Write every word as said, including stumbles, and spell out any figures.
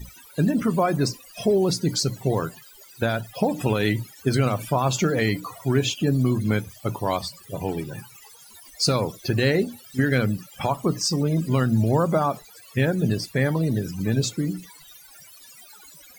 and then provide this holistic support that hopefully is going to foster a Christian movement across the Holy Land. So today, we're going to talk with Salim, learn more about him and his family and his ministry.